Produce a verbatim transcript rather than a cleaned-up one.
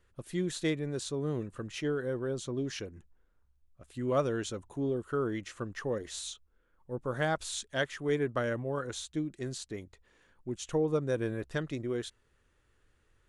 A few stayed in the saloon from sheer irresolution, a few others of cooler courage from choice, or perhaps actuated by a more astute instinct, which told them that in attempting to